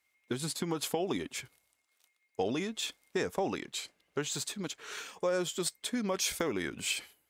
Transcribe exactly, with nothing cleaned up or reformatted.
There's just too much foliage. Foliage? Yeah, foliage. There's just too much. Well, there's just too much foliage.